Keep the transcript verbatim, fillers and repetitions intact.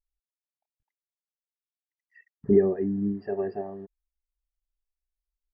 Yoi, sama-sama.